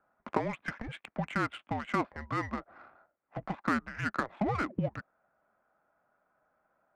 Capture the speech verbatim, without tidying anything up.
Потому что технически получается, что сейчас Nintendo выпускает две консоли, обе